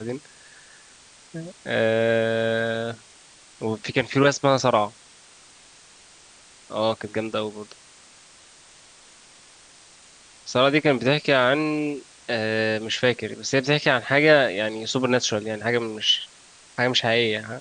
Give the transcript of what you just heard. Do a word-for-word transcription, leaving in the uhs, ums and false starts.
بعدين آه... وفي كان في رواية اسمها صرع. اه كانت جامدة أوي برضه. صرع دي كانت بتحكي عن آه... مش فاكر، بس هي بتحكي عن حاجة يعني سوبر ناتشورال، يعني حاجة مش حاجة مش حقيقية.